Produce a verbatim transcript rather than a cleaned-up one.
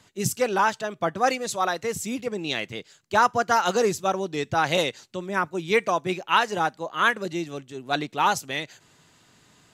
इसके last time पटवारी में सवाल आए थे, सीटी में नहीं आए थे। क्या पता अगर इस बार वो देता है तो मैं आपको ये टॉपिक आज रात को आठ बजे वाली क्लास में